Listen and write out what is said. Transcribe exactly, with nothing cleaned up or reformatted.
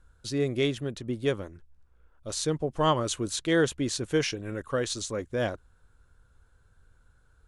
the engagement to be given. A simple promise would scarce be sufficient in a crisis like that.